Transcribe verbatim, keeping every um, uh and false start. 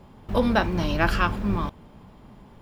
อมแบบไหนล่ะคะคุณหมอ